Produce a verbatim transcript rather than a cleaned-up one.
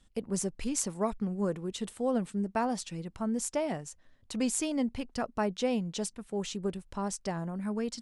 It was a piece of rotten wood which had fallen from the balustrade upon the stairs, to be seen and picked up by Jane just before she would have passed down on her way to